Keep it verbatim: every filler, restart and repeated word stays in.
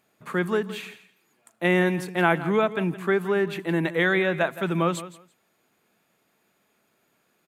privilege, and, and I grew up in privilege in an area that for the most